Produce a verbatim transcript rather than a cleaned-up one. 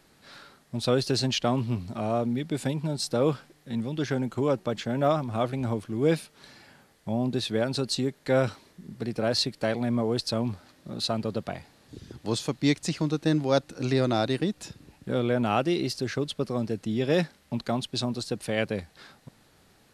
Und so ist das entstanden. Äh, wir befinden uns da in wunderschönen Kurort Bad Schönau am Haflingerhof Luev. Und es werden so circa bei die dreißig Teilnehmer alles zusammen sind da dabei. Was verbirgt sich unter dem Wort Leonardi-Ritt? Ja, Leonardi ist der Schutzpatron der Tiere und ganz besonders der Pferde.